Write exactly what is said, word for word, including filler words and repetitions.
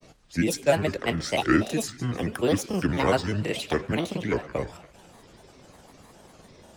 Sie ist damit eines der ältesten und größten Gymnasien der Stadt Mönchengladbach.